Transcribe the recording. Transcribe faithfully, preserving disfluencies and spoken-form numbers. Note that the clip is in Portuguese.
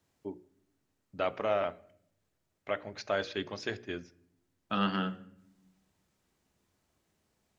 Pô, dá pra, pra conquistar isso aí com certeza. Aham.